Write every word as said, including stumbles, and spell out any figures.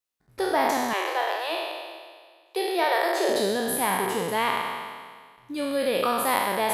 Các bạn thân mến các bạn nhé. Tiếp theo là các triệu chứng lâm sàng của chuyển dạ. Nhiều người để con dạ và đa